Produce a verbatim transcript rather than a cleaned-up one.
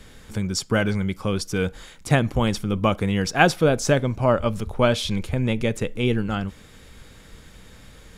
I think the spread is going to be close to ten points for the Buccaneers. As for that second part of the question, can they get to eight or nine?